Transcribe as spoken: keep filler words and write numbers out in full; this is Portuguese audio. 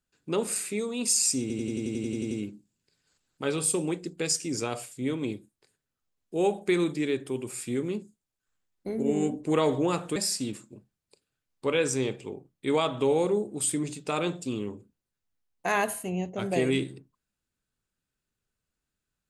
Não filme em si, mas eu sou muito de pesquisar filme ou pelo diretor do filme ou Uhum. por algum ator específico. Por exemplo, eu adoro os filmes de Tarantino. Ah, sim, eu também. Aquele